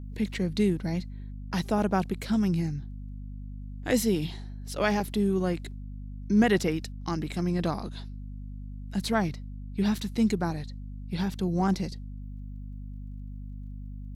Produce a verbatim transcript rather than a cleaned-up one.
Picture of dude, right? I thought about becoming him. I see. So I have to, like, meditate on becoming a dog. That's right. You have to think about it. You have to want it.